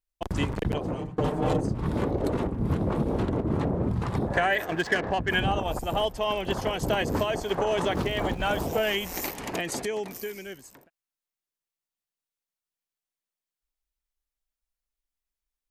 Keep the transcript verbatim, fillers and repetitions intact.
Okay, I'm just going to pop in another one. So the whole time I'm just trying to stay as close to the buoy as I can with no speed and still do manoeuvres.